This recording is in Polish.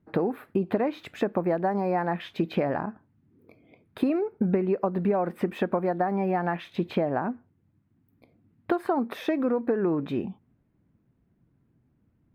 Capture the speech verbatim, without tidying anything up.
i treść przepowiadania Jana Chrzciciela. Kim byli odbiorcy przepowiadania Jana Chrzciciela? To są trzy grupy ludzi.